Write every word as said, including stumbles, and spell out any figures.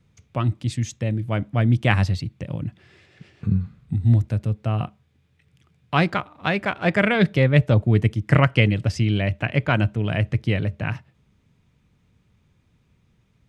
pankkisysteemi vai, vai mikähän se sitten on. Mm. Mutta tota, aika, aika, aika röyhkeä veto kuitenkin Krakenilta sille, että ekana tulee, että kielletään